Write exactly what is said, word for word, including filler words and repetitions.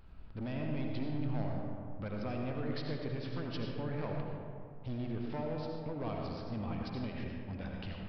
The man may do me harm, but as I never expected his friendship or help, he neither falls nor rises in my estimation on that account.